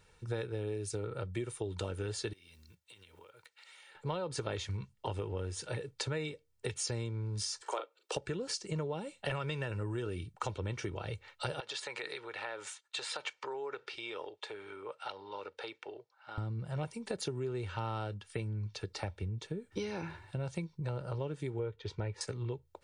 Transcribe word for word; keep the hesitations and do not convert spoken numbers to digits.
There, there is a, a beautiful diversity in, in your work. My observation of it was, uh, to me, it seems quite populist in a way. And I mean that in a really complimentary way. I, I just think it would have just such broad appeal to a lot of people. Um, and I think that's a really hard thing to tap into. Yeah. And I think a lot of your work just makes it look